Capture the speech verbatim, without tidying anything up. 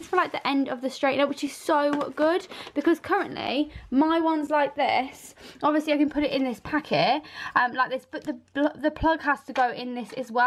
for like the end of the straightener, which is so good because currently my one's like this. Obviously I can put it in this packet um, like this, but the the plug has to go in this as well.